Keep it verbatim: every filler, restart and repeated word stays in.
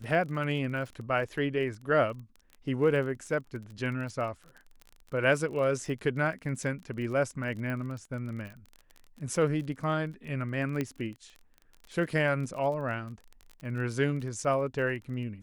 had money enough to buy three days' grub, he would have accepted the generous offer. But as it was, he could not consent to be less magnanimous than the men, and so he declined in a manly speech, shook hands all around, and resumed his solitary communing.